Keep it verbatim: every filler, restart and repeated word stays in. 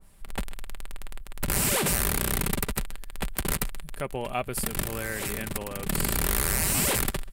A couple opposite polarity envelopes.